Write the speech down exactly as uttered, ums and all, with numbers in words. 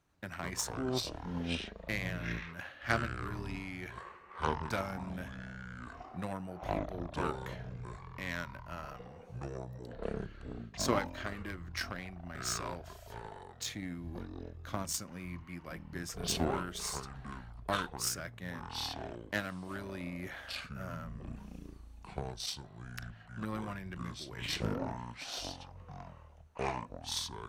in high school, and haven't really done normal people work, and um, so I've kind of trained myself to constantly be like business first, art second, and I'm really um, really wanting to move away from that. Art second.